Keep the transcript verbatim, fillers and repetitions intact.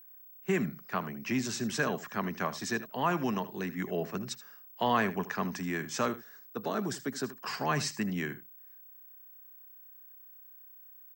him coming, Jesus himself coming to us. He said, I will not leave you orphans, I will come to you. So the Bible speaks of Christ in you.